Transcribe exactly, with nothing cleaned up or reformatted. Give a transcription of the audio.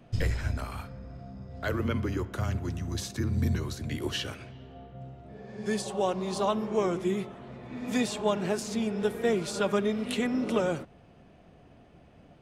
Hey, Hannah. I remember your kind when you were still minnows in the ocean. This one is unworthy. This one has seen the face of an enkindler.